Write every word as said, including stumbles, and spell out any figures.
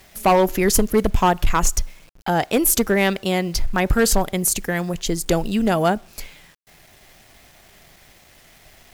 Follow Fierce and Free the podcast uh, Instagram and my personal Instagram, which is Don't You Noah.